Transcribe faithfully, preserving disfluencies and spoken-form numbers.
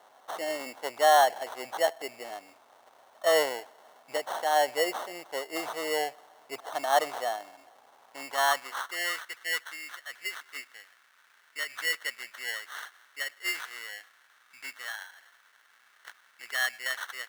saying that God has rejected them. A, that salvation for Israel is come out of Zion, and God restores the fortunes of his people. Let Jacob rejoice, let Israel be glad. May God bless you.